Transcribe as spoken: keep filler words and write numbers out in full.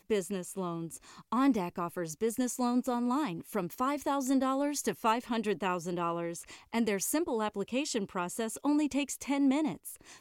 business loans. OnDeck offers business loans online from five thousand dollars to five hundred thousand dollars, and their simple application process only takes ten minutes.